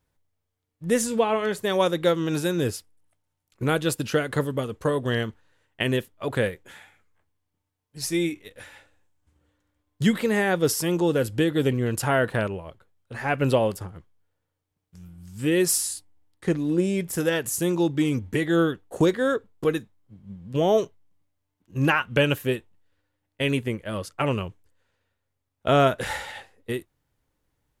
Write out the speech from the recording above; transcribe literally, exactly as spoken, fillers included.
this is why I don't understand why the government is in this. Not just the track covered by the program. And if, okay, you see, you can have a single that's bigger than your entire catalog. It happens all the time. This could lead to that single being bigger quicker, but it won't not benefit anything else. I don't know. Uh, it